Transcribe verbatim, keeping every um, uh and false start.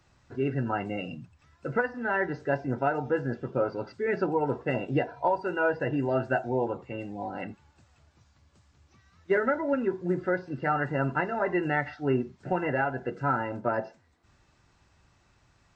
gave him my name. The President and I are discussing a vital business proposal. Experience a world of pain. Yeah, also notice that he loves that world of pain line. Yeah, remember when you, we first encountered him? I know I didn't actually point it out at the time, but